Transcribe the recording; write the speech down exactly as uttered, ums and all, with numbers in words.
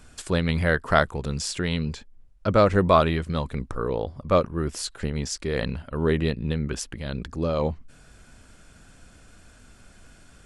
Flaming hair crackled and streamed. About her body of milk and pearl, about Ruth's creamy skin, a radiant nimbus began to glow.